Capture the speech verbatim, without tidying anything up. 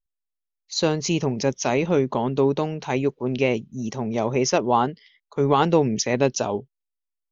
上次同侄仔去港島東體育館嘅兒童遊戲室玩，佢玩到唔捨得走